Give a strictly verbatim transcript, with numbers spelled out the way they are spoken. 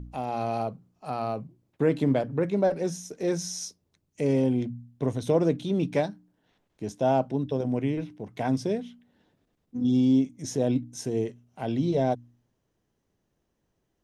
a, a Breaking Bad. Breaking Bad es, es el profesor de química que está a punto de morir por cáncer y se, al- se alía